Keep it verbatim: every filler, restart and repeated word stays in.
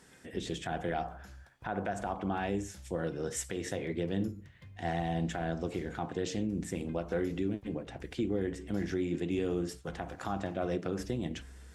It's just trying to figure out how to best optimize for the space that you're given and trying to look at your competition and seeing what they're doing, what type of keywords, imagery, videos, what type of content are they posting, and